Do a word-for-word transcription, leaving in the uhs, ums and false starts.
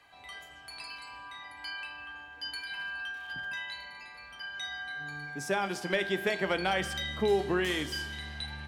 The sound is to make you think of a nice, cool breeze.